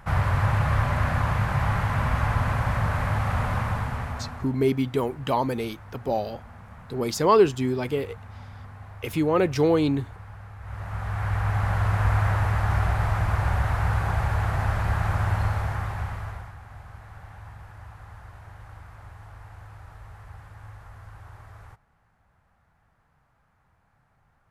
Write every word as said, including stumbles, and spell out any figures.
who maybe don't dominate the ball the way some others do. Like, it, if you want to join